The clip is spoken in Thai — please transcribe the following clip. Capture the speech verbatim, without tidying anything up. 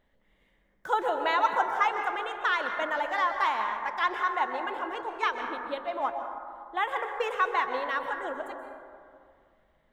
คือถึงแม้ว่าคนไข้มันจะไม่ได้ตายหรือเป็นอะไรก็แล้วแต่แต่การทำแบบนี้มันทำให้ทุกอย่างมันผิดเพี้ยนไปหมดแล้วถ้าน้องปีทำแบบนี้นะคนอื่นเขาจะ